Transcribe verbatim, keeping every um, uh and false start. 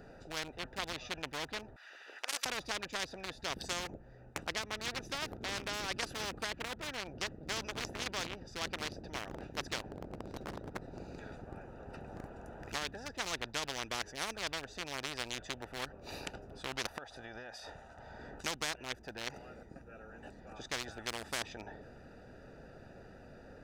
when it probably shouldn't have broken. I thought it was time to try some new stuff. So I got my Mugen stuff, and uh, I guess we'll crack it open and get building at least the e-buggy so I can race it tomorrow. Let's go. Alright, this is kind of like a double unboxing. I don't think I've ever seen one of these on YouTube before, so we'll be the first to do this. No bat knife today. Just gotta use the good old-fashioned